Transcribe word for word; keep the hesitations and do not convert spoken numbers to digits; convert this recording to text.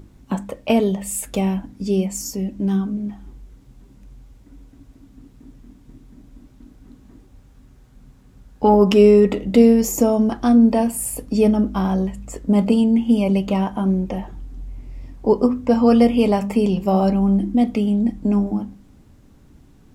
att älska Jesu namn. O Gud, du som andas genom allt med din heliga ande och uppehåller hela tillvaron med din nåd.